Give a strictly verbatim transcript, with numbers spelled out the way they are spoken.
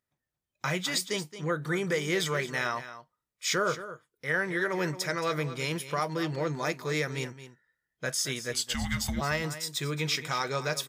I just, I just think, think where Green Bay is right, is right now, now, sure, sure. Aaron, you're going to win ten, eleven games, probably, more than likely. I mean, let's see, that's two against the Lions, two against Chicago. That's